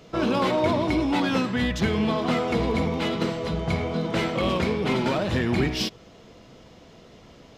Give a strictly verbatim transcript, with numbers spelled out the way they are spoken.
Long will be tomorrow. Oh, I wish